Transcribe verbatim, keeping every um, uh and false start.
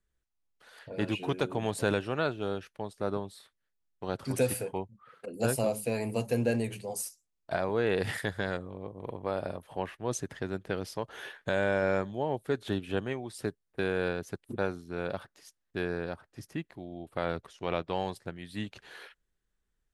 Et Voilà, du coup, tu as je... commencé à la jeune âge, euh, je pense, la danse, pour être Tout à aussi fait. pro. Là, ça va D'accord. faire une vingtaine d'années que je danse. Ah ouais, ouais, franchement, c'est très intéressant. Euh, moi, en fait, j'ai jamais eu cette euh, cette phase euh, artiste, euh, artistique ou enfin que ce soit la danse, la musique.